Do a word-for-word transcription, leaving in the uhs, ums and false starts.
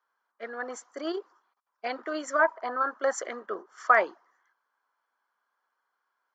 N one is three. N two is what? N one plus N two, five.